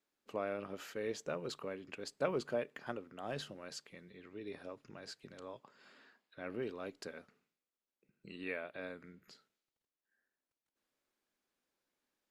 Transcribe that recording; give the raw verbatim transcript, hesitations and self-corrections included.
apply on her face. That was quite interesting. That was quite kind of nice for my skin. It really helped my skin a lot, and I really liked it. Yeah, and